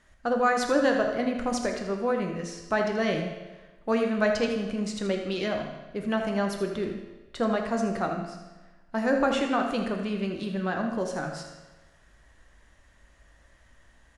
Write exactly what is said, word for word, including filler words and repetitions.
Otherwise, were there but any prospect of avoiding this, by delaying, or even by taking things to make me ill, if nothing else would do, till my cousin comes, I hope I should not think of leaving even my uncle's house.